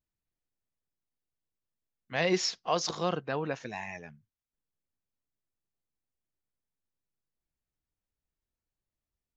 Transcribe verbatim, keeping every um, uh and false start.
ما اسم اصغر دولة في العالم؟